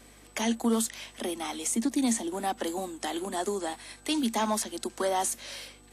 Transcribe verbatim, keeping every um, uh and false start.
cálculos renales. Si tú tienes alguna pregunta, alguna duda, te invitamos a que tú puedas